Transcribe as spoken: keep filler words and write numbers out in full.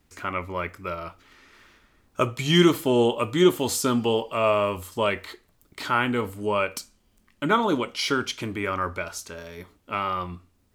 kind of like the a beautiful a beautiful symbol of like kind of what, and not only what church can be on our best day, um,